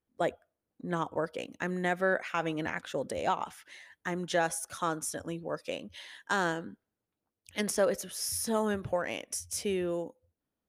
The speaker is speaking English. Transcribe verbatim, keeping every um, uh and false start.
like not working. I'm never having an actual day off. I'm just constantly working. Um, and so it's so important to